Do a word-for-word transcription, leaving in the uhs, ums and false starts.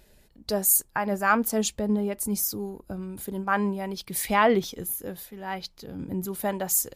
dass eine Samenzellspende jetzt nicht so ähm, für den Mann ja nicht gefährlich ist. Äh, vielleicht ähm, insofern, dass